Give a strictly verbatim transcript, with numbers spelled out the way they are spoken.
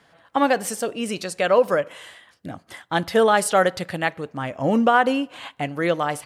Oh my God, this is so easy. Just get over it. No, until I started to connect with my own body and realize